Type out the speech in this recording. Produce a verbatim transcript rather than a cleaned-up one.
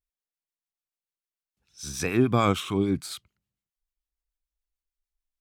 Selber schuld.